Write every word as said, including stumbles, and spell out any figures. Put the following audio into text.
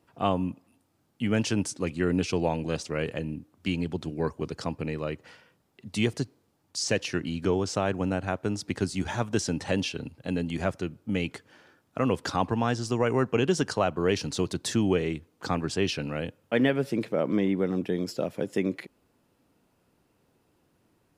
Um, you mentioned like your initial long list, right? And being able to work with a company. Like, do you have to set your ego aside when that happens? Because you have this intention, and then you have to make, I don't know if compromise is the right word, but it is a collaboration. So it's a two-way conversation, right? I never think about me when I'm doing stuff. I think